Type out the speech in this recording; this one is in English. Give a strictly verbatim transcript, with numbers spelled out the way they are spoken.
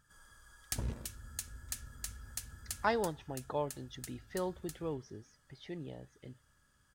I want my garden to be filled with roses, petunias and